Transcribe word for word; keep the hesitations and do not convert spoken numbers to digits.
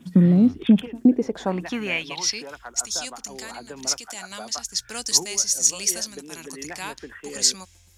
αποστολές, συμφώνει τη σεξουαλική διέγερση, στοιχείο που την κάνει να βρίσκεται ανάμεσα στις πρώτες θέσεις της λίστας με τα παραναρκωτικά που χρησιμοποιούν.